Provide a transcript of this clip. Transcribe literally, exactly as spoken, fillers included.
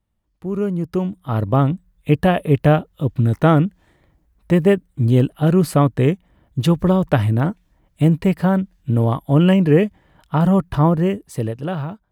ᱯᱩᱨᱟᱹ ᱧᱩᱛᱩᱢ ᱟᱨᱵᱟᱝ ᱮᱴᱟᱜ ᱮᱴᱟᱜ ᱟᱹᱯᱱᱟᱹᱛᱟᱱ ᱛᱮᱛᱮᱫ ᱧᱮᱞ ᱟᱹᱨᱩ ᱥᱟᱣᱛᱮ ᱡᱚᱯᱲᱟᱣ ᱛᱟᱦᱮᱸᱱᱟ, ᱮᱱᱛᱮᱠᱷᱟᱱ ᱱᱚᱣᱟ ᱚᱱᱞᱟᱭᱤᱱ ᱨᱮ ᱟᱨᱦᱚᱸ ᱴᱷᱟᱣ ᱨᱮ ᱥᱮᱞᱮᱫ ᱞᱟᱦᱟ